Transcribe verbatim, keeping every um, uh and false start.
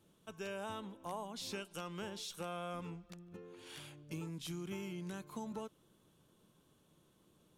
دم عاشقم عشقم اینجوری نکن با